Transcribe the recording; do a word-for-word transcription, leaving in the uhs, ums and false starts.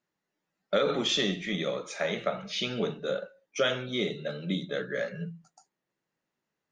而不是具有采访新闻的专业能力的人。